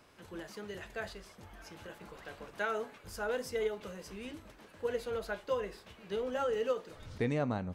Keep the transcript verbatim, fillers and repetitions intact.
circulación de las calles, si el tráfico está cortado, saber si hay autos de civil, cuáles son los actores de un lado y del otro. Tené a mano